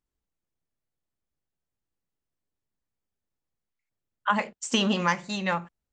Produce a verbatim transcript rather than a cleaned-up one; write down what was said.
Ay, sí, me imagino.